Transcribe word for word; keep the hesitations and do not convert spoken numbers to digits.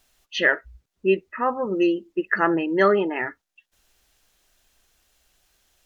he'd probably become a millionaire.